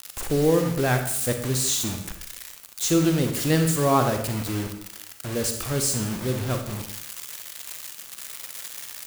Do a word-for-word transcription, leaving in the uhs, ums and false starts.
Poor black feckless sheep. Children may claim for all I can do, unless person will help me.